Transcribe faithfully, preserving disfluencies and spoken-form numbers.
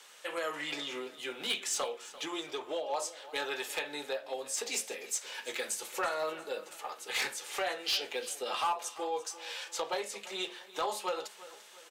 They were really unique. So during the wars, where they're defending their own city-states against the France, uh, the France, against the French, against the Habsburgs. So basically, those were the